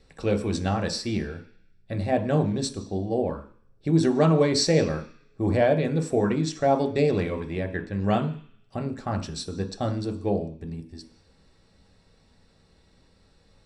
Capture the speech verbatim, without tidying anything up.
Cliff was not a seer and had no mystical lore. He was a runaway sailor who had, in the forties, traveled daily over the Egerton Run, unconscious of the tons of gold beneath his